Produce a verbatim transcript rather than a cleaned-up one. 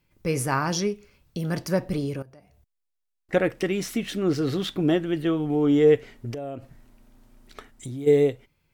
pejzaži i mrtve prirode. Karakteristično za Zuzku Medvedovu je da je